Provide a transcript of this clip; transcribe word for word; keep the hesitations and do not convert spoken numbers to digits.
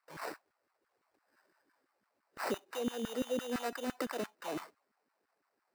石鹸のぬるぬるがなくなったからって